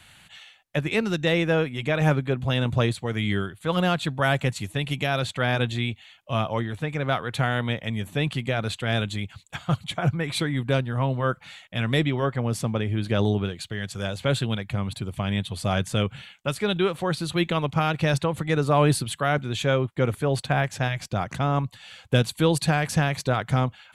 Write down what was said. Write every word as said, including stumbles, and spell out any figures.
At the end of the day, though, you got to have a good plan in place, whether you're filling out your brackets, you think you got a strategy, uh, or you're thinking about retirement and you think you got a strategy. Try to make sure you've done your homework and are maybe working with somebody who's got a little bit of experience of that, especially when it comes to the financial side. So that's going to do it for us this week on the podcast. Don't forget, as always, subscribe to the show. Go to phils tax hacks dot com. That's phils tax hacks dot com.